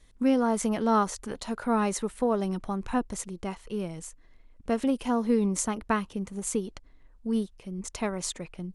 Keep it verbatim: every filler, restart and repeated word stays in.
Realizing at last that her cries were falling upon purposely deaf ears, Beverly Calhoun sank back into the seat, weak and terror-stricken.